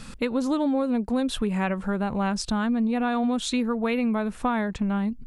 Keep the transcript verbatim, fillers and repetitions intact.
It was little more than a glimpse we had of her that last time, and yet I almost see her waiting by the fire tonight.